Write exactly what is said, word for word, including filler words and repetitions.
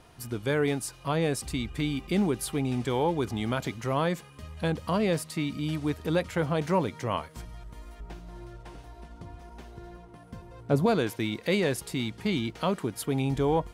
the variants I S T P inward swinging door with pneumatic drive and I S T E with electro-hydraulic drive. As well as the A S T P outward swinging door